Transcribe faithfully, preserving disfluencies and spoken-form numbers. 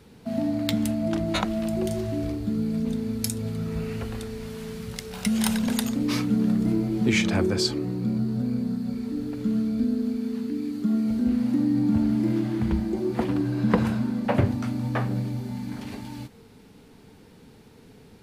You should have this.